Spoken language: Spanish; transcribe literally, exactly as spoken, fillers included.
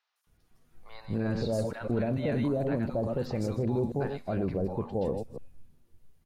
Mientras Durán perdía día a contacto con ese grupo, al igual que Paul.